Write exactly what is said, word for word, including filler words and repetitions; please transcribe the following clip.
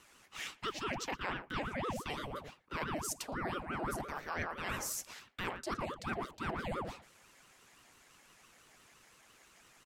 Everything that is tornadoes and hurricanes at w w w